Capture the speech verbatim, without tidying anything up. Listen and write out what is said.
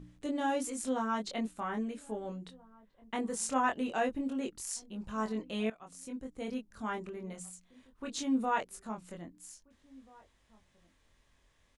The nose is large and finely formed, and the slightly opened lips impart an air of sympathetic kindliness which invites confidence.